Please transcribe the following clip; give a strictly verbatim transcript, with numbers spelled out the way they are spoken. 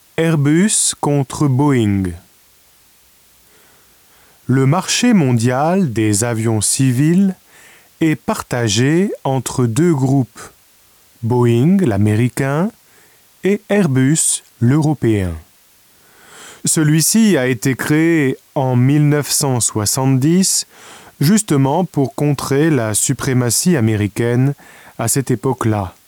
Airbus contre Boeing. Le marché mondial des avions civils est partagé entre deux groupes, Boeing, l'américain, et Airbus, l'européen. Celui-ci a été créé en mille neuf cent soixante-dix, justement pour contrer la suprématie américaine à cette époque-là.